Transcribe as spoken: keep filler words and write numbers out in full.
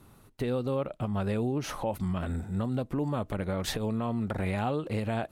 Theodor Amadeus Hoffmann, nom de pluma perquè el seu nom real era